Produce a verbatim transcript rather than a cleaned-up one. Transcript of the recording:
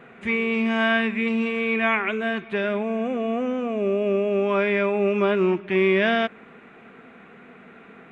في هذه لعنة ويوم القيامة